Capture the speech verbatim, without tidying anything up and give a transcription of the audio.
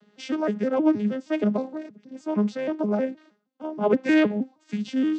Shit like that, I wasn't even thinking about it. That's what I'm saying, but like, um, I would dabble features.